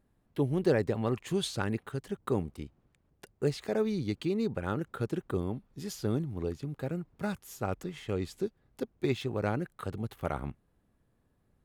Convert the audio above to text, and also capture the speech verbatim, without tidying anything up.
تہنٛد ردعمل چھ سانہ خٲطرٕ قیمتی، تہٕ أسۍ کرو یہ یقینی بناونہٕ خٲطرٕ کٲم ز سٲنۍ ملٲزم کرن پرٛیتھ ساتہٕ شائستہ تہٕ پیشورانہٕ خدمت فراہم۔